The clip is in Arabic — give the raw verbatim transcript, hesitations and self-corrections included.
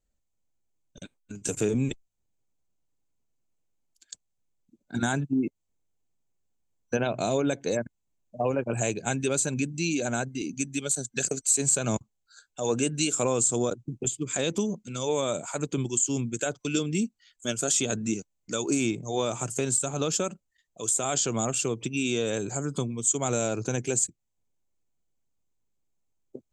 انت فاهمني. انا عندي، ده انا اقول لك يعني، اقول لك على حاجه. عندي مثلا جدي، انا عندي جدي مثلا داخل في تسعين سنه اهو. هو جدي خلاص، هو اسلوب حياته ان هو حفله ام كلثوم بتاعت كل يوم دي ما ينفعش يعديها. لو ايه، هو حرفيا الساعه حداشر او الساعه عشرة ما اعرفش، هو بتيجي حفله ام كلثوم على روتانا كلاسيك.